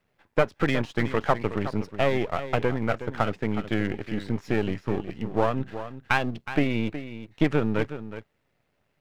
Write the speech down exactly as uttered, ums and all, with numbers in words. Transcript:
That's pretty interesting for a couple of reasons. A, I don't think that's the kind of thing you do if you sincerely thought that you won. And B, given the